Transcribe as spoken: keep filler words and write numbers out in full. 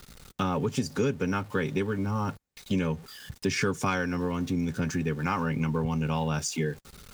uh, which is good, but not great. They were not, you know, the surefire number one team in the country. They were not ranked number one at all last year.